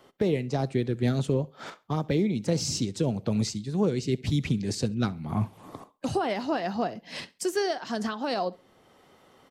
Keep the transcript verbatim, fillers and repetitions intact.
被人家觉得，比方说啊，北一女在写这种东西，就是会有一些批评的声浪吗？会会会，就是很常会有